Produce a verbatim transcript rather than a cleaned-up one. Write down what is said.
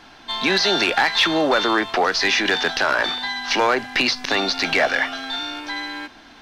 Using the actual weather reports issued at the time, Floyd pieced things together.